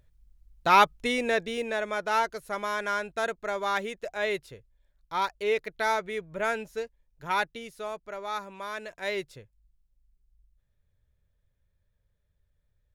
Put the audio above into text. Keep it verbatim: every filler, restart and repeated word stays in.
ताप्ती नदी नर्मदाक समानान्तर प्रवाहित अछि आ एक टा विभ्रंश घाटीसँ प्रवाहमान अछि।